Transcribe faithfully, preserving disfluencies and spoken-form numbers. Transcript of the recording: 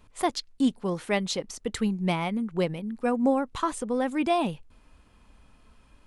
Such equal friendships between men and women grow more possible every day.